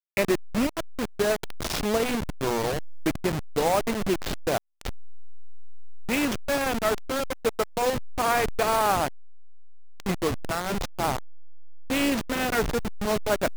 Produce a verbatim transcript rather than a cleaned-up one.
And a demon-possessed slave girl began dogging his steps. These men are servants of the Most High God. He goes nonstop. These men are servants of the Most High God.